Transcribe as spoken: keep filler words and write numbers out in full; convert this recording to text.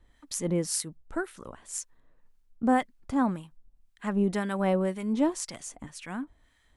it is superfluous. But tell me, have you done away with injustice, Estra?